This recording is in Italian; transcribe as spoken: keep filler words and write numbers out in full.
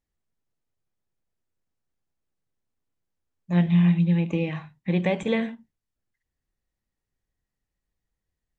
Non ne ho la minima idea. Ripetile?